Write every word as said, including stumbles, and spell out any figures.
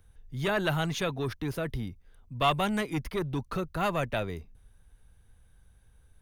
या लहानशा गोष्टीसाठी बाबांना इतके दुःख का वाटावे.